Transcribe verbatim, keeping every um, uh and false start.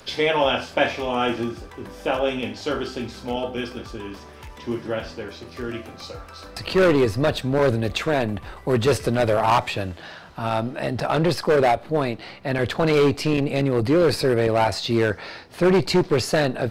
channel that specializes in selling and servicing small businesses to address their security concerns. Security is much more than a trend or just another option. Um, and to underscore that point, in our twenty eighteen annual dealer survey last year, thirty-two percent of